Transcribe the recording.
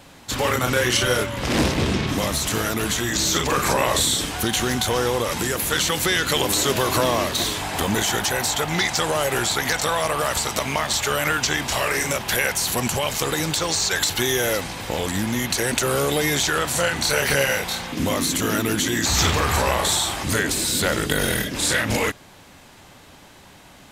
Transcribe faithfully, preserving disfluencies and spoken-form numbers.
Sport in the nation. Monster Energy Supercross. Featuring Toyota, the official vehicle of Supercross. Don't miss your chance to meet the riders and get their autographs at the Monster Energy Party in the Pits from twelve thirty until six p m All you need to enter early is your event ticket. Monster Energy Supercross. This Saturday. Sam Boyd.